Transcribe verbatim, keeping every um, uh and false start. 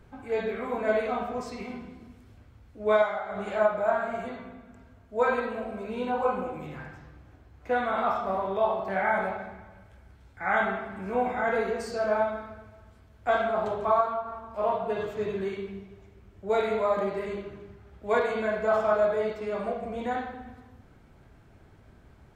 يدعون لأنفسهم ولآبائهم وللمؤمنين والمؤمنات، كما أخبر الله تعالى عن نوح عليه السلام أنه قال: رب اغفر لي ولوالدي ولمن دخل بيتي مؤمنا